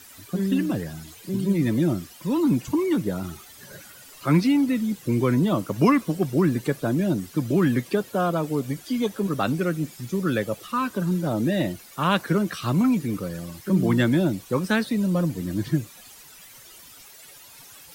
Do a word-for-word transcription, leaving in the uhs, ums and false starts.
그건 음. 틀린 말이야. 무슨 얘기냐면 그거는 초능력이야. 강지인들이 본 거는요, 그러니까 뭘 보고 뭘 느꼈다면 그 뭘 느꼈다라고 느끼게끔 만들어진 구조를 내가 파악을 한 다음에 아 그런 감흥이 든 거예요. 그럼 음. 뭐냐면 여기서 할 수 있는 말은 뭐냐면은